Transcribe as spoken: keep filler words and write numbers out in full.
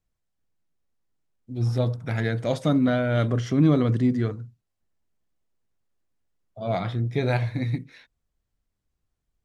بالظبط، ده حقيقة. انت اصلا آه، برشلوني ولا مدريدي ولا؟ اه، عشان كده.